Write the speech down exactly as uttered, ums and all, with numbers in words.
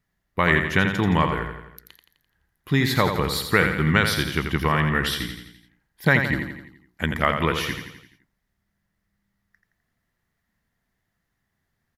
by a gentle mother. Please help us spread the message of divine mercy. Thank you, and God bless you.